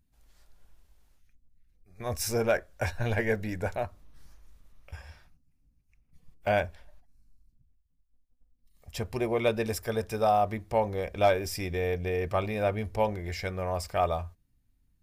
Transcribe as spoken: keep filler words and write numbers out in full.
Non so se l'hai l'hai capita. Eh, c'è pure quella delle scalette da ping pong, la- sì, le, le palline da ping pong che scendono la scala.